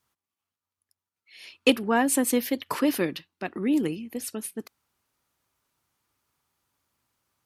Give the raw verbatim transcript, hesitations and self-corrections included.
It was as if it quivered, but really this was the